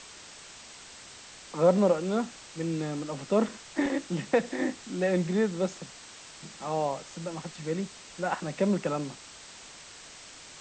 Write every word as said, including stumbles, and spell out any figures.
غيرنا رأينا من من افاتار لانجريد بس. اه تصدق ما خدتش بالي. لا احنا نكمل كلامنا.